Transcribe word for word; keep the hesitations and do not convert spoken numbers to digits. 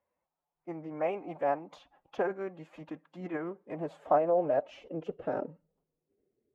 In the main event, Togo defeated Gedo in his final match in Japan.